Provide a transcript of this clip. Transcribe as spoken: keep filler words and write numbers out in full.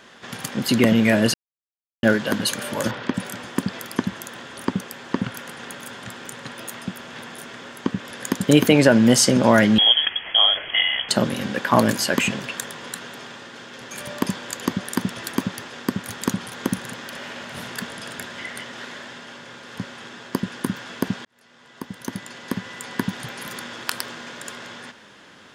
Once again, you guys, I've never done this before. Any things I'm missing or I need, tell me in the comment section.